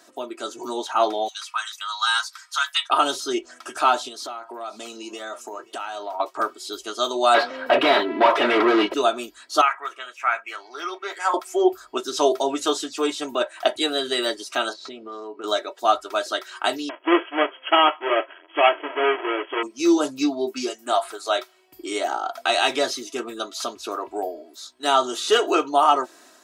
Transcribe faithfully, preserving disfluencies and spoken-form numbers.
point because who knows how long this fight is going to last. So I think, honestly, Kakashi and Sakura are mainly there for dialogue purposes, because otherwise, again, what can they really do? I mean, Sakura's going to try and be a little bit helpful with this whole Obito situation, but at the end of the day, that just kind of seemed a little bit like a plot device. Like, I need this much chakra so I can go there, so you and you will be enough. It's like, yeah, I, I guess he's giving them some sort of roles. Now, the shit with Madara